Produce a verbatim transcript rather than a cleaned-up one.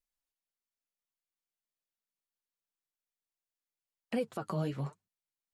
Ritvakoivu.